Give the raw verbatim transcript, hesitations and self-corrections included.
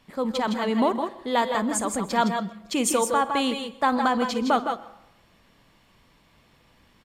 không trăm hai mươi mốt là tám mươi sáu phần trăm, chỉ số Papi tăng ba mươi chín bậc.